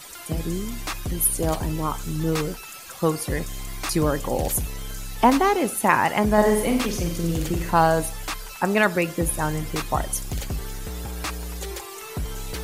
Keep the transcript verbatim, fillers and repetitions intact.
steady and still and not move closer to our goals. And that is sad. And that is interesting to me because I'm going to break this down in two parts.